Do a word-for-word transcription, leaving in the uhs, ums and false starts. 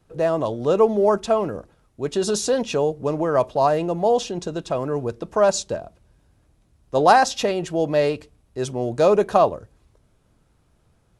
down a little more toner, which is essential when we're applying emulsion to the toner with the press step. The last change we'll make is when we'll go to color.